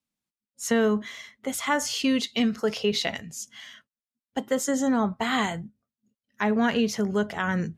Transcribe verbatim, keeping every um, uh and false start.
So this has huge implications, but this isn't all bad. I want you to look on